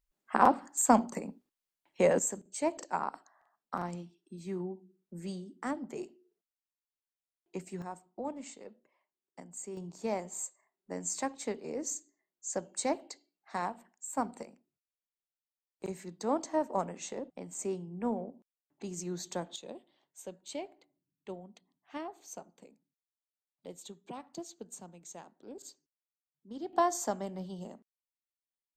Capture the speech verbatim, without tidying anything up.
have something. Here subject are I, you, we and they. If you have ownership and saying yes, then structure is subject have something. If you don't have ownership and saying no, please use structure subject don't have something. Let's do practice with some examples. मेरे पास समय नहीं है.